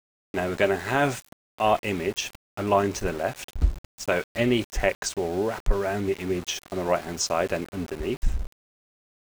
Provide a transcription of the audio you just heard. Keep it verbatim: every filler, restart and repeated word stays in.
Now we're going to have our image aligned to the left, so any text will wrap around the image on the right hand side and underneath.